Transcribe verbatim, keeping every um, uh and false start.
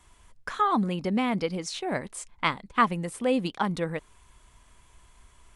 calmly demanded his shirts, and, having the slavey under her